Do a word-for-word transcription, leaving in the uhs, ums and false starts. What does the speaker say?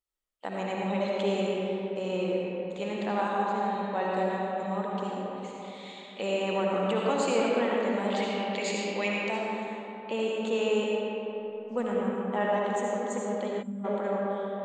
También hay mujeres que eh, tienen trabajos en el cual ganan mejor que hombres. Eh, bueno, yo considero con el tema del cincuenta y cincuenta eh, que, bueno, no, la verdad que el cincuenta y cincuenta yo no lo apruebo.